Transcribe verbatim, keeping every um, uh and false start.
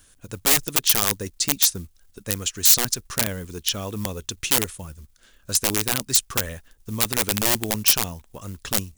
At the birth of a child they teach them that they must recite a prayer over the child and mother to purify them, as though without this prayer the mother of a newborn child were unclean.